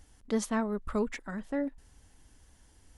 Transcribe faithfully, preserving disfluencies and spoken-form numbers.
Dost thou reproach Arthur?